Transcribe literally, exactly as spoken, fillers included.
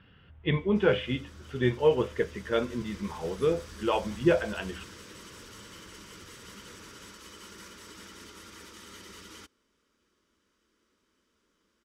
Im Unterschied zu den Euroskeptikern in diesem Hause glauben wir an eine